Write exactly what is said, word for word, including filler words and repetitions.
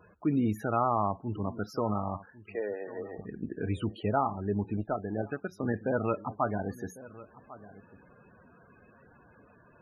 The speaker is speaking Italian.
quindi sarà appunto una persona che risucchierà l'emotività delle altre persone per appagare se stesso.